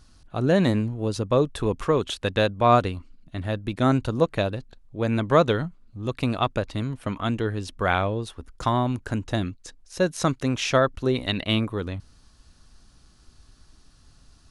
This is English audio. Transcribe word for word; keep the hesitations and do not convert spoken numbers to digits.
Olenin was about to approach the dead body and had begun to look at it when the brother, looking up at him from under his brows with calm contempt, said something sharply and angrily.